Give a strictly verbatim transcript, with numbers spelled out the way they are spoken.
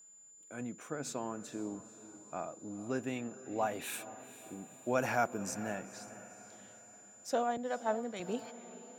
and you press on to uh, living life, what happens next? So I ended up having a baby.